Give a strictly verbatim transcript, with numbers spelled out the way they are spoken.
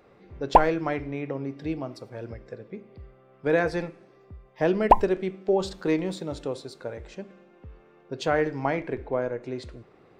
the child might need only three months of helmet therapy. Whereas in helmet therapy post craniosynostosis correction, the child might require at least